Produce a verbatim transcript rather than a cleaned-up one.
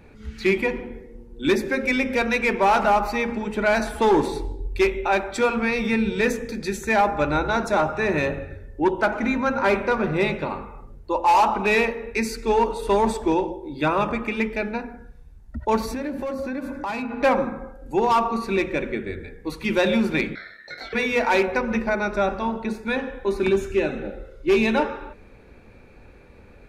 ठीक है, लिस्ट पे क्लिक करने के बाद आपसे पूछ रहा है सोर्स कि एक्चुअल में ये लिस्ट जिससे आप बनाना चाहते हैं वो तकरीबन आइटम है कहां। तो आपने इसको सोर्स को यहां पे क्लिक करना है और सिर्फ और सिर्फ आइटम वो आपको सिलेक्ट करके देने, उसकी वैल्यूज नहीं। मैं ये आइटम दिखाना चाहता हूं किसमें, उस लिस्ट के अंदर, यही है ना।